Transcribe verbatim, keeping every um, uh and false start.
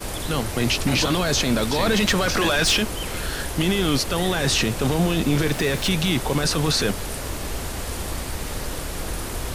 Não, a gente tá no oeste ainda. Agora Sim. a gente vai pro leste. Meninos, estão leste. Então vamos inverter aqui. Gui, começa você.